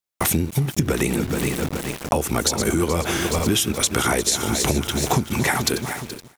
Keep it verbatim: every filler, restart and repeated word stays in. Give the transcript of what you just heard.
Überlingen, Überlingen, Überlingen. Aufmerksame Hörer wissen das bereits vom Punkt Kundenkarte.